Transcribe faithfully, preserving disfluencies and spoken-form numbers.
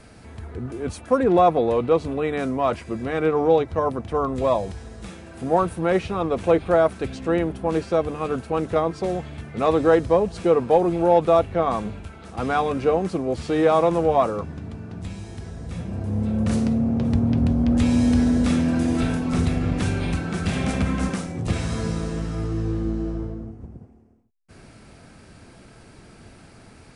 It's pretty level, though. It doesn't lean in much, but man, it'll really carve a turn well. For more information on the Playcraft Extreme twenty-seven hundred Twin Console and other great boats, go to boating world dot com. I'm Alan Jones, and we'll see you out on the water.